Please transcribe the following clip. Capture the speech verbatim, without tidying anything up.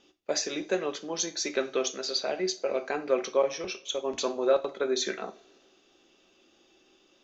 Faciliten els músics i cantors necessaris per al cant dels gojos segons el model tradicional.